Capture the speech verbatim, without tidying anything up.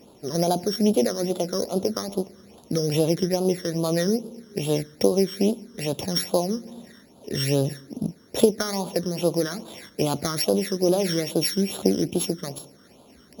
on a la possibilité d'avoir du cacao un peu partout. Donc je récupère mes feuilles moi-même, je torréfie, je transforme, je prépare en fait mon chocolat, et à partir du chocolat, je lui associe fruits, épices et plantes.